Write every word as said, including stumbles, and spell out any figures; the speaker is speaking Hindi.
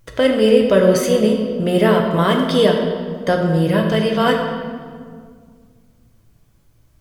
पर मेरे पड़ोसी ने मेरा अपमान किया, तब मेरा परिवार